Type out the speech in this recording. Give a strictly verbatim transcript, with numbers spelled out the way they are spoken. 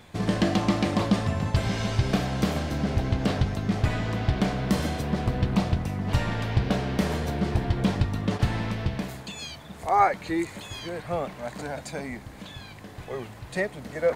All right, Keith, good hunt right there, I tell you. We were tempted to get up